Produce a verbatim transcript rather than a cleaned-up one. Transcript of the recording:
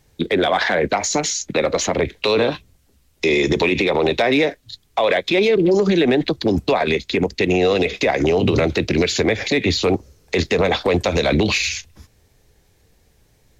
en la baja de tasas, de la tasa rectora eh, de política monetaria. Ahora, aquí hay algunos elementos puntuales que hemos tenido en este año, durante el primer semestre, que son el tema de las cuentas de la luz.